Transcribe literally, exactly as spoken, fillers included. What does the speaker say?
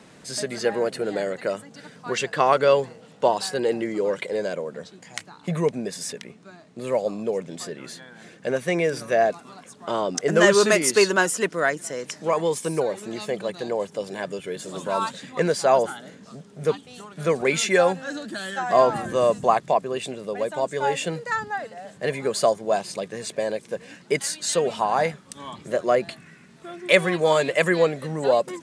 The cities ever went to in America were Chicago, Boston, and New York, and in that order. He grew up in Mississippi. Those are all northern cities. And the thing is that um, in and those cities... they were meant to be the most liberated. Right, well, it's the North, and you think, like, the North doesn't have those racism problems. In the South, the the ratio of the black population to the white population, and if you go southwest, like the Hispanic, the, it's so high that, like, everyone everyone grew up